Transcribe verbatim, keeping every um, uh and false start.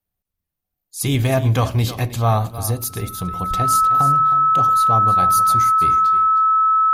Sie werden doch nicht etwa, setzte ich zum Protest an, doch es war bereits zu spät.